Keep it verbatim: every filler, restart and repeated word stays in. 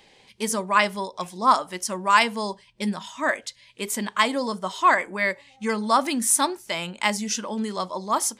is a rival of love. It's a rival in the heart. It's an idol of the heart where you're loving something as you should only love Allah subhanahu